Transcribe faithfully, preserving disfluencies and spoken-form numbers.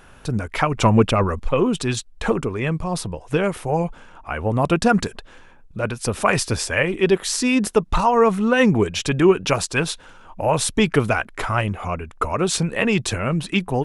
and the couch on which I reposed is totally impossible. Therefore, I will not attempt it. Let it suffice to say, it exceeds the power of language to do it justice, or speak of that kind-hearted goddess in any terms equal